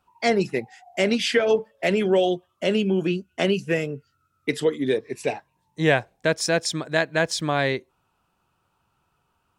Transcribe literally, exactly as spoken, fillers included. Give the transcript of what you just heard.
anything, any show, any role, any movie, anything. It's what you did. It's that. Yeah, that's that's my, that that's my